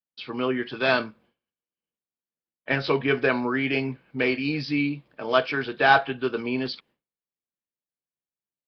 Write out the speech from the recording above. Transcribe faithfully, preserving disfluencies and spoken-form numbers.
familiar to them. And so give them reading made easy and lectures adapted to the meanest